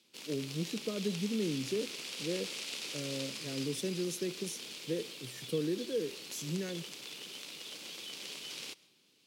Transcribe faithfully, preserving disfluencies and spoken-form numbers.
O bu şutlarda girmeyince ve e, yani Los Angeles Lakers ve şutörleri de yine